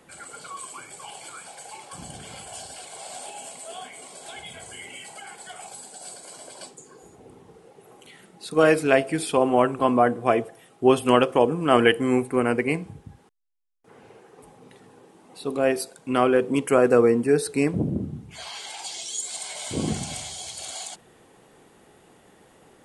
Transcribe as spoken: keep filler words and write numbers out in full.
So guys, like you saw, Modern Combat five was not a problem. Now let me move to another game. So guys, now let me try the Avengers game.